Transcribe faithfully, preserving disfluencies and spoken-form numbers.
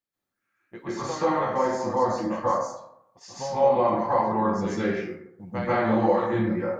It was started by Savarsi Trust, a small non-profit organization in Bangalore, India.